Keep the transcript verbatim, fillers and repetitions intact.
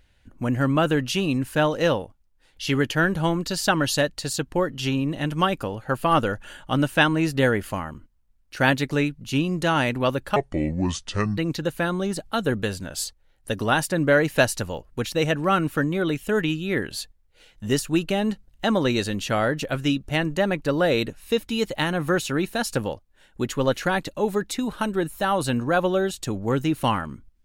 When her mother Jean fell ill, she returned home to Somerset to support Jean and Michael, her father, on the family's dairy farm. Tragically, Jean died while the couple was tending to the family's other business, the Glastonbury Festival, which they had run for nearly thirty years. This weekend, Emily is in charge of the pandemic-delayed fiftieth Anniversary Festival, which will attract over two hundred thousand revelers to Worthy Farm.